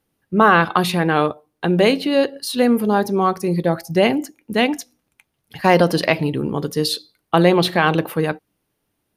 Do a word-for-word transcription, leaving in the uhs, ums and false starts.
Maar als jij nou een beetje slim vanuit de marketinggedachte denkt, denkt, ga je dat dus echt niet doen. Want het is alleen maar schadelijk voor jou.